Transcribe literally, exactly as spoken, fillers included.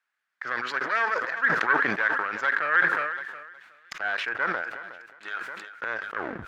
Because I'm just like, well, every broken deck runs that card. I should have done that. Yeah. yeah. Uh, oh.